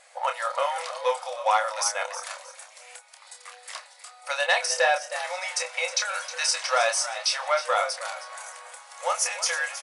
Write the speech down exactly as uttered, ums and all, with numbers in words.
on your own local wireless network. For the next step, you will need to enter this address into your web browser. Once entered,